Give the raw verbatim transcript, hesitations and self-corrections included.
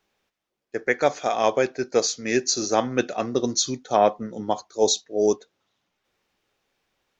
Der Bäcker verarbeitet das Mehl zusammen mit anderen Zutaten und macht daraus Brot.